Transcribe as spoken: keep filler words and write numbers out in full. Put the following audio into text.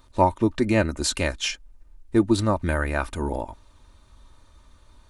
Locke looked again at the sketch. It was not Mary after all.